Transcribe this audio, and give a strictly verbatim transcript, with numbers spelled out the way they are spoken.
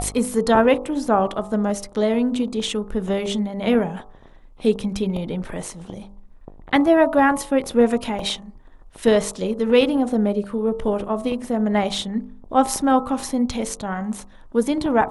is the direct result of the most glaring judicial perversion and error, he continued impressively, and there are grounds for its revocation. Firstly, the reading of the medical report of the examination of Smelkoff's intestines was interrupted